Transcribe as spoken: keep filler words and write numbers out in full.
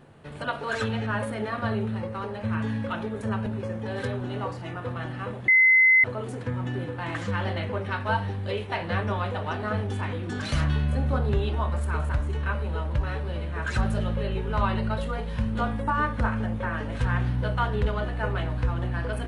สำหรับตัวนี้นะคะเซน่ามารินแพลงต้นนะคะก่อนที่คุณจะรับเป็นพรีเซนเตอร์เนี่ยคุณได้ลองใช้มาประมาณ ห้าหก แล้วก็รู้สึกถึงความเปลี่ยนแปลงนะคะหลายๆคนทักว่าเอ้ยแต่งหน้าน้อยแต่ว่าหน้ายังใสอยู่นะคะซึ่งตัวนี้เหมาะกับสาวสามสิบอัพอย่างเรามากๆเลยนะคะเพราะจะลดเลือนริ้วรอยแล้วก็ช่วยลดฝ้ากระต่างๆนะคะแล้วตอนนี้นวัตกรรมใหม่ของเขานะคะก็จะ